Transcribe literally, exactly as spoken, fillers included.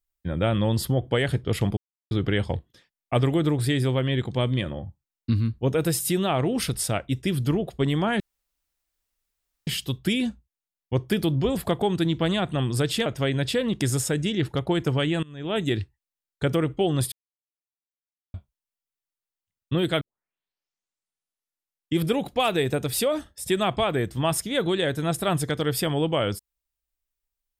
да, но он смог поехать, потому что он и приехал. А другой друг съездил в Америку по обмену. Угу. Вот эта стена рушится, и ты вдруг понимаешь, что ты, вот ты тут был в каком-то непонятном, зачем твои начальники засадили в какой-то военный лагерь, который полностью... Ну и как... И вдруг падает это все, стена падает, в Москве гуляют иностранцы, которые всем улыбаются.